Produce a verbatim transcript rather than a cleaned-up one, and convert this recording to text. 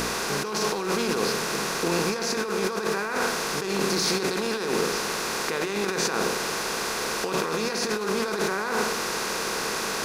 Los olvidos. Un día se le olvidó declarar veintisiete mil euros que había ingresado. Otro día se le olvida declarar